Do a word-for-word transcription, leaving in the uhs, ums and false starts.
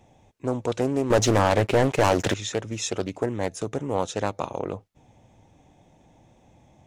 non potendo immaginare che anche altri si servissero di quel mezzo per nuocere a Paolo.